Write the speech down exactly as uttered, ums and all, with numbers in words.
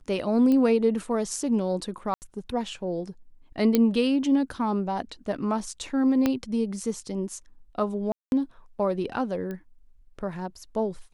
They only waited for a signal to cross the threshold and engage in a combat that must terminate the existence of one or the other, perhaps both.